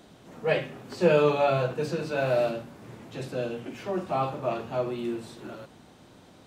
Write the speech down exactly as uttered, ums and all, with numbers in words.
Right. So uh, this is uh, just a short talk about how we use uh,